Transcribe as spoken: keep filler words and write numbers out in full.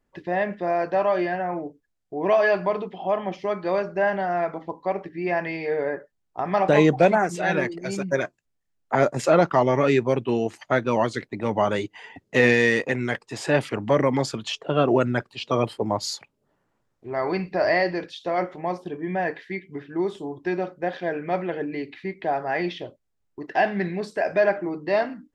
فاهم؟ فده رأيي انا و... ورأيك برضو في حوار مشروع الجواز ده، انا بفكرت فيه يعني، آه، عمال افكر طيب فيه انا شمال اسالك ويمين. اسالك اسالك على رايي برضو في حاجه، وعايزك تجاوب عليا. إيه، انك تسافر بره مصر تشتغل، وانك تشتغل في مصر؟ لو انت قادر تشتغل في مصر بما يكفيك بفلوس، وبتقدر تدخل المبلغ اللي يكفيك كمعيشة وتأمن مستقبلك لقدام،